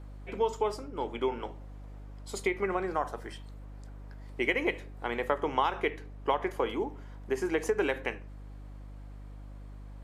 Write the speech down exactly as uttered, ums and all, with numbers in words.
rightmost person? No, we don't know. So statement one is not sufficient. You're getting it? I mean, if I have to mark it, plot it for you, this is, let's say, the left hand.